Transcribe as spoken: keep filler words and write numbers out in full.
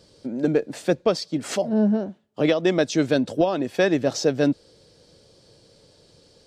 ne faites pas ce qu'ils font. Mm-hmm. Regardez Matthieu vingt-trois, en effet, les versets vingt.